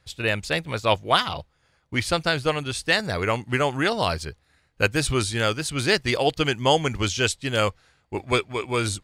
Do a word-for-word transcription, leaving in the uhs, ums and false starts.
Yesterday, I'm saying to myself, wow, we sometimes don't understand that. We don't we don't realize it, that this was, you know, this was it. The ultimate moment was just, you know, what, what, what was